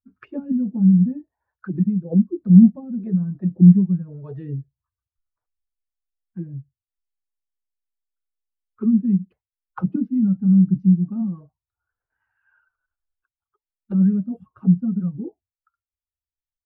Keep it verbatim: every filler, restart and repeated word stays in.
피하려고 하는데 그들이 너무 너무 빠르게 나한테 공격을 해온 거지. 네. 그런데 갑작스레 나타난 그 친구가 나를 갖다 확 감싸더라고.